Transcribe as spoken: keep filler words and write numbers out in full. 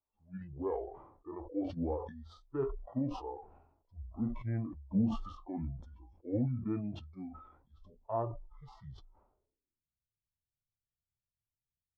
really well, then of course you are a step closer to breaking those physical limitations. All you then need to do is to add pieces